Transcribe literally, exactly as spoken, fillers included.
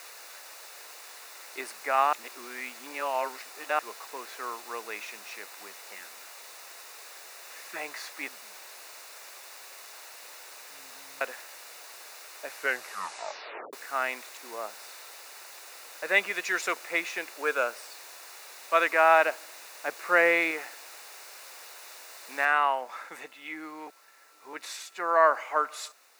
is God to a closer relationship with Him. Thanks be to God. I thank you. So kind to us. I thank you that you're so patient with us. Father God, I pray now that you would stir our hearts